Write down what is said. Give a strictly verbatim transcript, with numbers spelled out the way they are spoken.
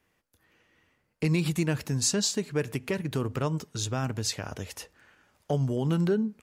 In negentien achtenzestig werd de kerk door brand zwaar beschadigd. Omwonenden,